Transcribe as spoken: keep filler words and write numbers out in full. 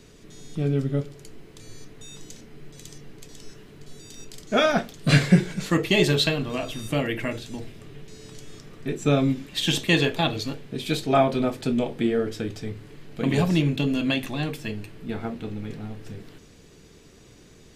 Yeah, there we go. Ah! For a piezo sounder, that's very creditable. It's um. It's just a piezo pad, isn't it? It's just loud enough to not be irritating. But and we yes. haven't even done the make loud thing. Yeah, I haven't done the make loud thing.